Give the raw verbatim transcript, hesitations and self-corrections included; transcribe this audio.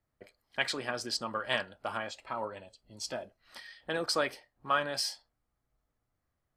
actually has this number n, the highest power in it, instead. And it looks like minus